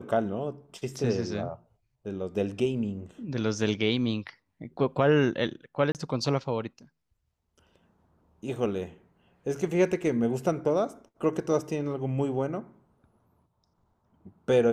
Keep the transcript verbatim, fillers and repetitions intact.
local, ¿no? Chiste Sí, sí, de sí. la, de los del gaming. De los del gaming. ¿Cu- ¿Cuál, el- cuál es tu consola favorita? Híjole, es que fíjate que me gustan todas, creo que todas tienen algo muy bueno, pero